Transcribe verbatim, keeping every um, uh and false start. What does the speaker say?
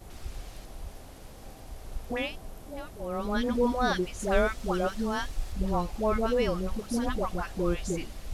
그래? পৰমাণু বোমা আৱিষ্কাৰৰ ফলত হোৱা ধ্বংসৰ বাবে অনুশোচনা প্ৰকাশ কৰিছিল।